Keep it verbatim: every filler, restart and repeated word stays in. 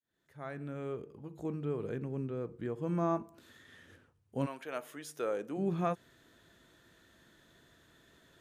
keine Rückrunde oder Hinrunde, wie auch immer. Und noch ein kleiner Freestyle. Du hast